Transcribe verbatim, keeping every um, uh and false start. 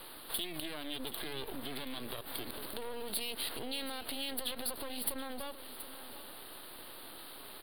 księgi, a nie dopiero duże mandaty. Bo ludzi nie ma pieniędzy, żeby zapłacić te mandaty.